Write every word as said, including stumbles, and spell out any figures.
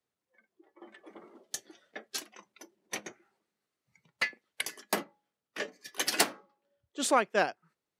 Just like that.